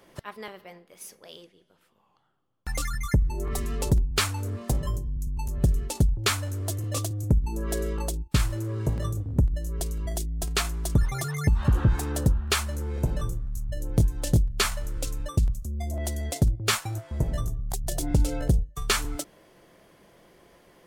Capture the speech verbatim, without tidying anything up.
I've never been this wavy before.